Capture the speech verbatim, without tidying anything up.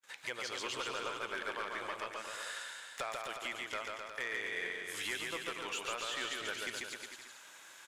Για να σας δώσω να καταλάβετε μερικά παραδείγματα, τα αυτοκίνητα ε, βγαίνουν από το εργοστάσιο στην αρχή της